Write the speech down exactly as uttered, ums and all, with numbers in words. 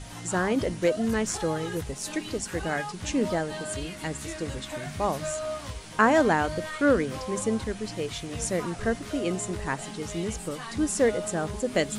designed and written my story with the strictest regard to true delicacy as distinguished from false, I allowed the prurient misinterpretation of certain perfectly innocent passages in this book to assert itself as offensive